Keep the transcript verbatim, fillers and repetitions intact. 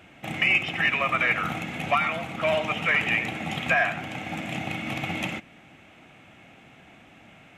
Mean Street Eliminator. Final call to staging. Stat.